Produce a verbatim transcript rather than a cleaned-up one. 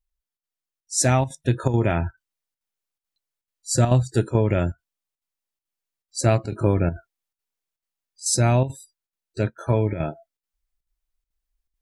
South Dakota, South Dakota, South Dakota, South Dakota.